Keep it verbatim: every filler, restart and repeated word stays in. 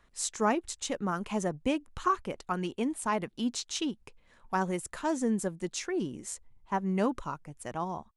Striped Chipmunk has a big pocket on the inside of each cheek, while his cousins of the trees have no pockets at all.